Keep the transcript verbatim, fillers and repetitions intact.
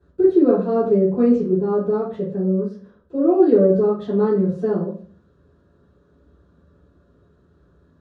But you are hardly acquainted with our Darkshire fellows, for all you're a Darkshire man yourself.